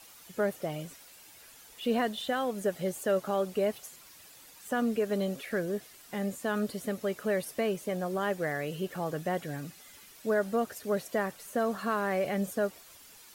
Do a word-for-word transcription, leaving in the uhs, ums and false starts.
Birthdays. She had shelves of his so-called gifts, some given in truth, and some to simply clear space in the library he called a bedroom, where books were stacked so high and so